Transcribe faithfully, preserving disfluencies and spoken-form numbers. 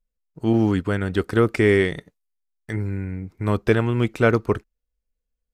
Uy, bueno, yo creo que mm, no tenemos muy claro por